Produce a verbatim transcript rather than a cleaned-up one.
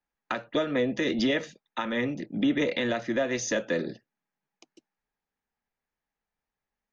Actualmente Jeff Ament vive en la ciudad de Seattle.